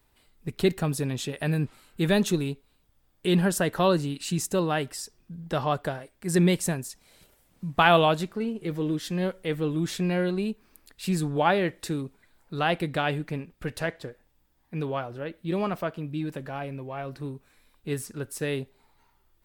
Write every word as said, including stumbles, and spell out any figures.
the kid comes in and shit. And then eventually, in her psychology, she still likes the hot guy because it makes sense. Biologically, evolutionar- evolutionarily, she's wired to like a guy who can protect her in the wild, right? You don't want to fucking be with a guy in the wild who is, let's say,